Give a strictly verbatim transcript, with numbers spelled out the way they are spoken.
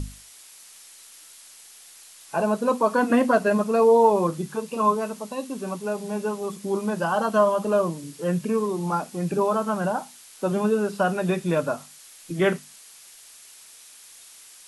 अरे मतलब पकड़ नहीं पाते, मतलब वो दिक्कत क्या हो गया था पता है तुझे? मतलब मैं जब स्कूल में जा रहा था, मतलब एंट्री एंट्री हो रहा था मेरा, तभी मुझे सर ने देख लिया था गेट